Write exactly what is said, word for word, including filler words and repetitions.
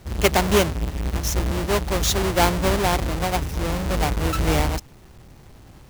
que también ha seguido consolidando la renovación de la red de abastecimiento.